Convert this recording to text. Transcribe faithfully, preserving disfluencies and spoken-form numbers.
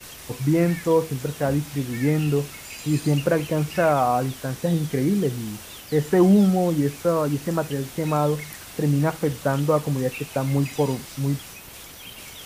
los vientos, siempre se va distribuyendo y siempre alcanza a distancias increíbles, y ese humo y, eso, y ese material quemado termina afectando a comunidades que están muy por muy